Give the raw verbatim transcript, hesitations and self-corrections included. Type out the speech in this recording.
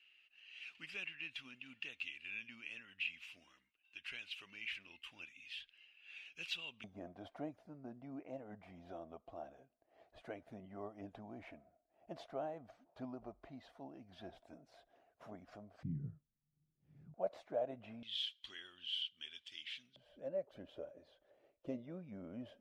We've entered into a new decade and a new energy form, the transformational twenties. Let's all begin to strengthen the new energies on the planet, strengthen your intuition, and strive to live a peaceful existence, free from fear. What strategies, prayers, meditations, and exercise can you use